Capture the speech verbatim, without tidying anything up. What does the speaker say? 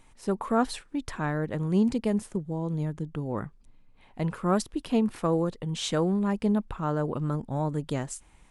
So Crofts retired and leaned against the wall near the door, and Crofts became forward and shone like an Apollo among all the guests.